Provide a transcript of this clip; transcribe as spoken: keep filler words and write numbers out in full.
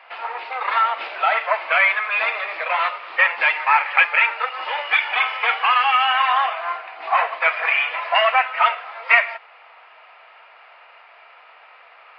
Bleib auf deinem Längengrad, denn dein Marschall bringt uns zu viel Kriegsgefahr. Auch der Frieden fordert Kampf, der